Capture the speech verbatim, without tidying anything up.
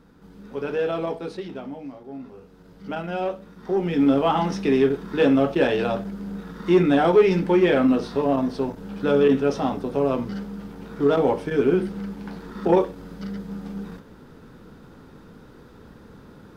Och det där har jag lagt åt sidan många gånger. Men jag påminner vad han skrev, Lennart Geijer, att innan jag går in på järnet så var han så skulle det vara intressant att tala om hur det har varit förut. Och